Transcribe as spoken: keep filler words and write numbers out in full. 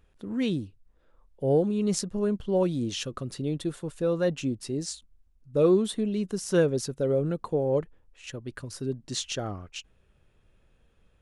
three. All municipal employees shall continue to fulfill their duties. Those who leave the service of their own accord shall be considered discharged.